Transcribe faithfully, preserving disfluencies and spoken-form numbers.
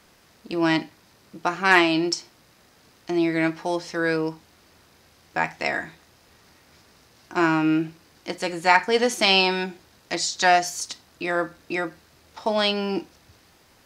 you went behind, and then you're going to pull through back there. Um, it's exactly the same. It's just you're you're pulling